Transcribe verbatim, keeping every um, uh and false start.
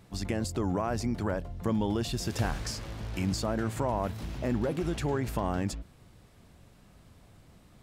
against the rising threat from malicious attacks, insider fraud, and regulatory fines